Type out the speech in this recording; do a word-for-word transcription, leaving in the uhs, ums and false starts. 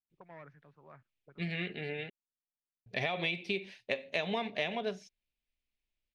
Fica uma hora sem estar o celular. Uhum, uhum. É realmente é, é uma, é uma das